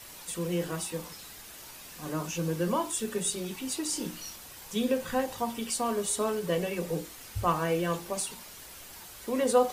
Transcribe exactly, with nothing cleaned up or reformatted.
Sourire rassurant. Alors je me demande ce que signifie ceci, dit le prêtre en fixant le sol d'un œil rond, pareil à un poisson. Tous les autres